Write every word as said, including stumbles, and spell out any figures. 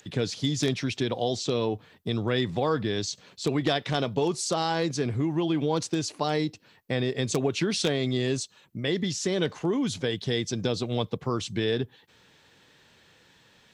because he's interested also in Rey Vargas. So we got kind of both sides and who really wants this fight. And, it, and so what you're saying is maybe Santa Cruz vacates and doesn't want the purse bid.